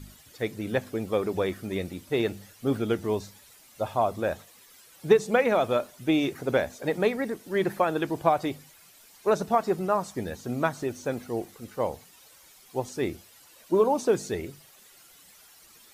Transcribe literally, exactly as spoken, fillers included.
take the left-wing vote away from the N D P and move the Liberals the hard left. This may, however, be for the best, and it may re redefine the Liberal Party, well, as a party of nastiness and massive central control. We'll see. We will also see